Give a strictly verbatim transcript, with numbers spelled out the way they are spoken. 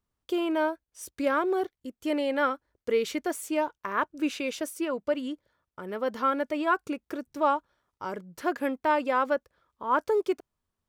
केन स्प्यामर् इत्यनेन प्रेषितस्य आप् विशेषस्य उपरि अनवधानतया क्लिक् कृत्वा अर्धघण्टा यावत् आतङ्कितः।